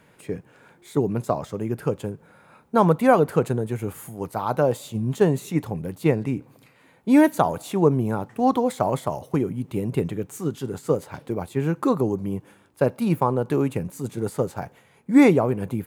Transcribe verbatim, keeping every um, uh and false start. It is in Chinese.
确是我们早熟的一个特征。那我们第二个特征呢，就是复杂的行政系统的建立。因为早期文明啊，多多少少会有一点点这个自治的色彩，对吧？其实各个文明在地方呢都有一点自治的色彩，越遥远的地